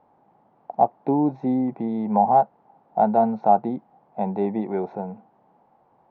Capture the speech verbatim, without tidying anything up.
Abdul Aziz Pakkeer Mohamed Adnan Saidi and David Wilson